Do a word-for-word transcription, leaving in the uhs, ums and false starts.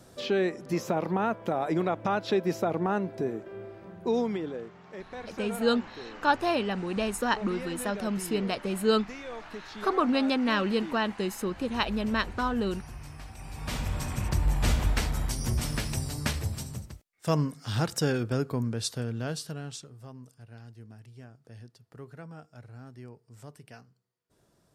Pace disarmata, una pace disarmante, umile. Đại Tây Dương có thể là mối đe dọa đối với giao thông xuyên Đại Tây Dương. Không một nguyên nhân nào liên quan tới số thiệt hại nhân mạng to lớn. Van harte welkom, beste luisteraars van Radio Maria bij het programma Radio Vaticaan.